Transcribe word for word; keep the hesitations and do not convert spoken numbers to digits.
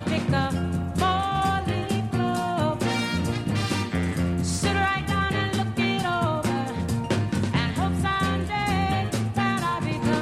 Pick a four-leaf clover, sit right down and look it over, and hope someday that I become